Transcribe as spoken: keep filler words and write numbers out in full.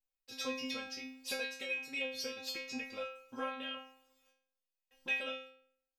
to twenty twenty. So let's get into the episode and speak to Nicola right now. Nicola,